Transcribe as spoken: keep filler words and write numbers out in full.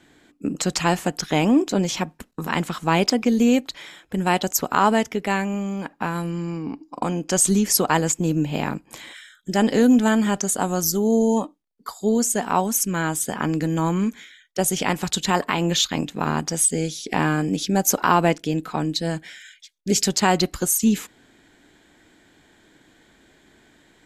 total verdrängt und ich habe einfach weitergelebt, bin weiter zur Arbeit gegangen ähm, und das lief so alles nebenher. Und dann irgendwann hat es aber so große Ausmaße angenommen, dass ich einfach total eingeschränkt war, dass ich äh, nicht mehr zur Arbeit gehen konnte, ich mich total depressiv